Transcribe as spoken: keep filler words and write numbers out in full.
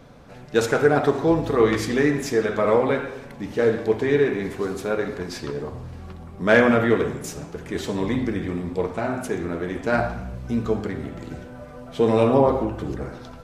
Gli ha scatenato contro i silenzi e le parole di chi ha il potere di influenzare il pensiero. Ma è una violenza, perché sono libri di un'importanza e di una verità incomprimibili. Sono la nuova cultura.